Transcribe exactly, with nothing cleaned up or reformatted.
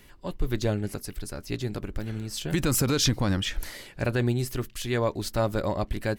odpowiedzialny za cyfryzację. Dzień dobry, panie ministrze. Witam serdecznie, kłaniam się. Rada Ministrów przyjęła ustawę o aplikacji